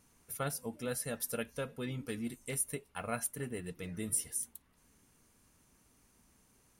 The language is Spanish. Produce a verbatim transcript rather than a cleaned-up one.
La interfaz o clase abstracta puede impedir este arrastre de dependencias.